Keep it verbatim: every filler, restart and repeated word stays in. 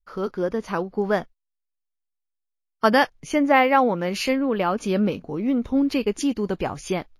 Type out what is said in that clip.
合格的财务顾问。好的，现在让我们深入了解美国运通这个季度的表现。